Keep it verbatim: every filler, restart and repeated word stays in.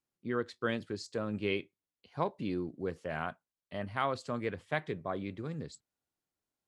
your experience with Stonegate help you with that? And how is Stonegate affected by you doing this?